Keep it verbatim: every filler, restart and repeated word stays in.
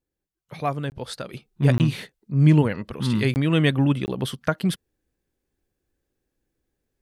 hlavné postavy. Ja mm-hmm. ich milujem proste. Mm. Ja ich milujem jak ľudí, lebo sú takým